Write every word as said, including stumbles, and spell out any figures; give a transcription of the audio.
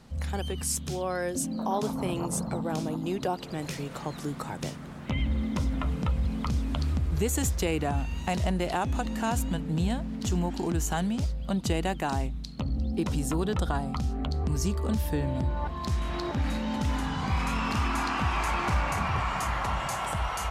kind of explores all the things around my new documentary called Blue Carbon. This is Jada, ein N D R-Podcast mit mir, Jumoko Olusanmi und Jada Guy. Episode drei. Musik und Filme.